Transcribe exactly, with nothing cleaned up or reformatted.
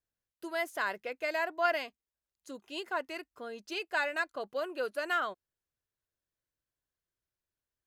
तुवें सारकें केल्यार बरें, चुकींखातीर खंयचींय कारणां खपोवन घेवचों ना हांव.